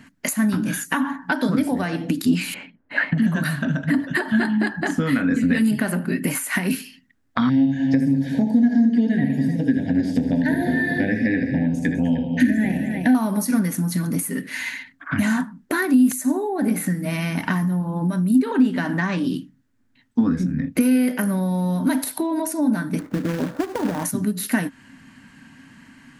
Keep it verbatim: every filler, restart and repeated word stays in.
さんにんです。あ、あと猫がいっぴき。猫が。そうなんですね。よにん家族です。はい。あじゃあその過酷な環境での子育ての話とかもちょっと伺いたいと思うんですけども。はい。ああ、もちろんです、もちろんです。やっぱりそうですね。あの、まあ、緑がない。そうですね。で、あの、まあ、気候もそうなんですけど、外で遊ぶ機会